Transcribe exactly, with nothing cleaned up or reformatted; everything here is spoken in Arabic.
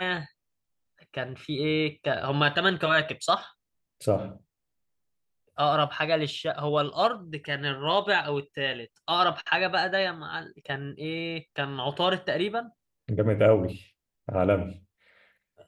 كان في ايه ك... هما تمن كواكب صح؟ صح. اقرب حاجه للش هو الارض كان الرابع او الثالث. اقرب حاجه بقى ده يا معلم كان ايه؟ كان عطارد تقريبا. جامد قوي. عالمي.